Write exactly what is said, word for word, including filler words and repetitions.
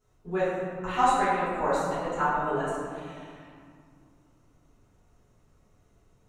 with housebreaking, of course, at the top of the list.